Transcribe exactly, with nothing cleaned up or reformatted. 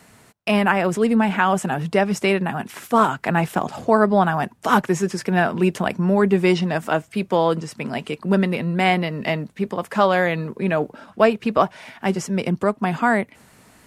And I was leaving my house and I was devastated and I went, fuck. And I felt horrible. And I went, fuck, this is just going to lead to like more division of, of people and just being like, like women and men and, and people of color and, you know, white people. I just, it broke my heart.